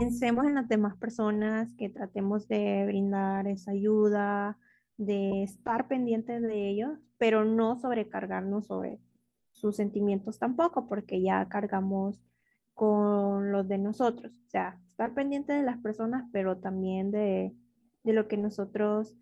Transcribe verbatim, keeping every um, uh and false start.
pensemos en las demás personas, que tratemos de brindar esa ayuda, de estar pendientes de ellos, pero no sobrecargarnos sobre sus sentimientos tampoco, porque ya cargamos con los de nosotros. O sea, estar pendiente de las personas, pero también de, de lo que nosotros